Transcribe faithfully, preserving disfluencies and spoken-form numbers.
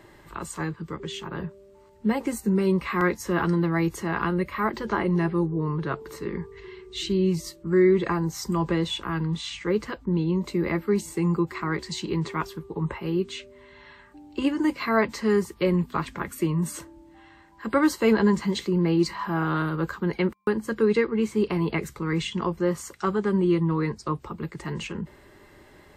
outside of her brother's shadow. Meg is the main character and the narrator, and the character that I never warmed up to. She's rude and snobbish and straight up mean to every single character she interacts with on page. Even the characters in flashback scenes. Her brother's fame unintentionally made her become an influencer, but we don't really see any exploration of this other than the annoyance of public attention.